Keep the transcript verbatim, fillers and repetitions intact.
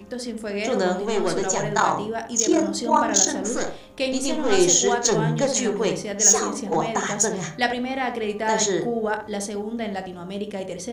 就能为我的讲道添光生色，一定会使整个聚会效果大增啊！但是